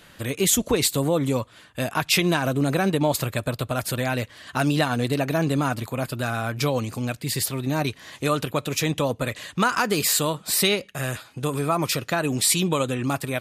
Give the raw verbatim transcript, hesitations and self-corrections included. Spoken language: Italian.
E su questo voglio eh, accennare ad una grande mostra che ha aperto a Palazzo Reale a Milano ed è La Grande Madre, curata da Gioni, con artisti straordinari e oltre quattrocento opere. Ma adesso, se eh, dovevamo cercare un simbolo del matriarcato